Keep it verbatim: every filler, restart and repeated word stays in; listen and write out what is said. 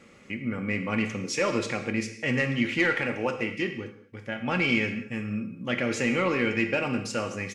you know, made money from the sale of those companies. And then you hear kind of what they did with, with that money. And, and like I was saying earlier, they bet on themselves and they